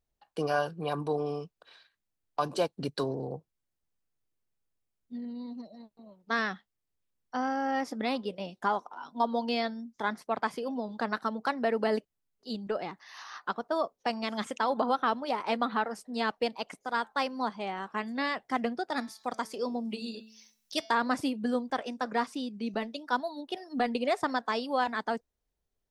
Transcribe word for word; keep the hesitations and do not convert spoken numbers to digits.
tinggal nyambung ojek gitu. Hmm, nah, uh, sebenarnya gini, kalau ngomongin transportasi umum, karena kamu kan baru balik Indo ya, aku tuh pengen ngasih tahu bahwa kamu ya emang harus nyiapin extra time lah ya, karena kadang tuh transportasi umum di kita masih belum terintegrasi dibanding kamu mungkin bandinginnya sama Taiwan atau